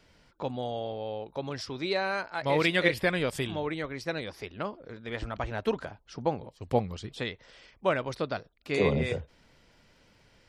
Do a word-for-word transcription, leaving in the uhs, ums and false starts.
Como, como en su día... Mourinho, es, Cristiano y Özil. Mourinho, Cristiano y Özil, ¿no? Debía ser una página turca, supongo. Supongo, sí. Sí. Bueno, pues total. Que